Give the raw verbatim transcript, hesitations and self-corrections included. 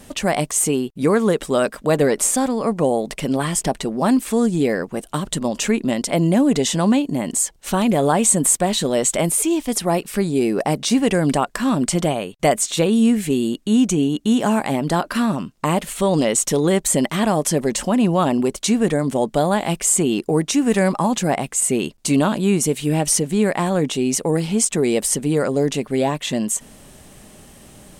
Ultra X C, your lip look, whether it's subtle or bold, can last up to one full year with optimal treatment and no additional maintenance. Find a licensed specialist and see if it's right for you at Juvederm dot com today. That's J U V E D E R M dot com. Add fullness to lips in adults over twenty-one with Juvederm Volbella X C or Juvederm Ultra X C. Do not use if you have severe allergies or a history of severe allergic reactions.